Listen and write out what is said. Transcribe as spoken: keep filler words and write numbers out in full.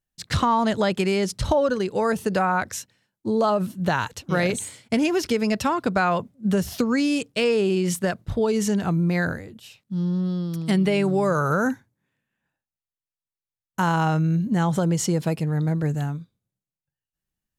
calling it like it is, totally orthodox. Love that, right? Yes. And he was giving a talk about the three A's that poison a marriage. Mm. And they were, um, now let me see if I can remember them.